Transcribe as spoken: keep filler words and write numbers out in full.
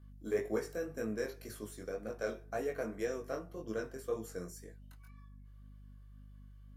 Le cuesta entender que su ciudad natal haya cambiado tanto durante su ausencia.